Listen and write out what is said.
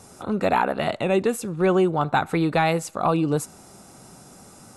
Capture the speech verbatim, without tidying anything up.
I'm good out of it. And I just really want that for you guys, for all you listeners.